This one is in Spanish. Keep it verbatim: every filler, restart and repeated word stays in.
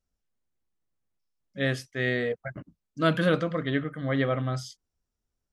Este, bueno, no, empieza tú porque yo creo que me voy a llevar más.